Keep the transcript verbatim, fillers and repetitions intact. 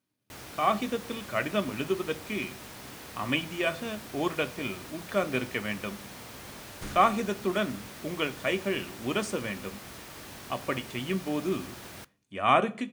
காகிதத்தில் கடிதம் எழுதுவதற்கு அமைதியாக ஓரிடத்தில் உட்கார்ந்திருக்க வேண்டும். காகிதத்துடன் உங்கள் கைகள் உரச வேண்டும். அப்படி செய்யும் போது யாருக்கு